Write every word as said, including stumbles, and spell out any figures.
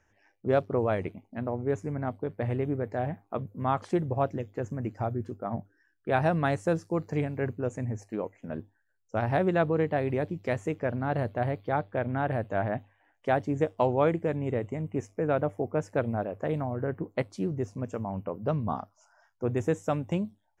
We are providing. And obviously मैंने आपको पहले भी बताया है, अब मार्कशीट बहुत लेक्चर्स में दिखा भी चुका हूँ कि I have my self score three hundred plus in history optional. So I have elaborate idea कि कैसे करना रहता है, क्या करना रहता है, क्या चीज़ें अवॉइड करनी रहती हैं, किस पे ज़्यादा फोकस करना रहता है in order to achieve this much amount of the marks. तो दिस इज समथिंग